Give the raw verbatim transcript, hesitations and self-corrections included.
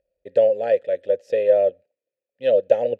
you don't like. Like, let's say, uh, you know, Donald